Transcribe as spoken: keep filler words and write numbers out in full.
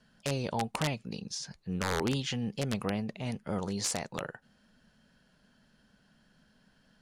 A. O'Kragnes, a Norwegian immigrant and early settler.